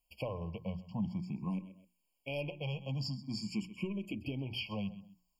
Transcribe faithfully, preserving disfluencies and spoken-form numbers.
third of twenty fifteen, right? And, and and this is this is just purely to demonstrate